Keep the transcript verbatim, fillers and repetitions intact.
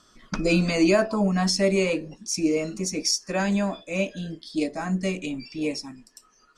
De inmediato una serie de incidentes extraños e inquietantes empiezan.